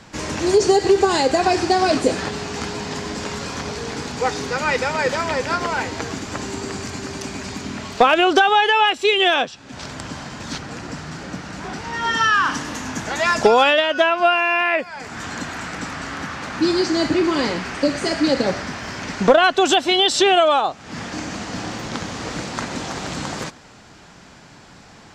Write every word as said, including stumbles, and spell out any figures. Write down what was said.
Нижняя прямая, давайте, давайте. Паша, давай, давай, давай, давай. Павел, давай, давай, финиш. Коля, Коля, давай. Финишная прямая, сто пятьдесят метров. Брат уже финишировал.